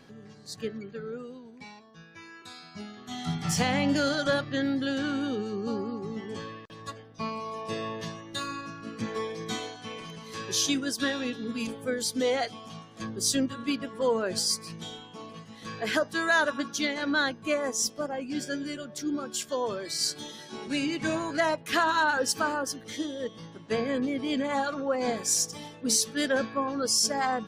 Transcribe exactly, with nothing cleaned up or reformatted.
Who's getting through? Tangled up in blue. She was married when we first met, but soon to be divorced. I helped her out of a jam, I guess, but I used a little too much force. We drove that car as far as we could, abandoned it out west. We split up on the side,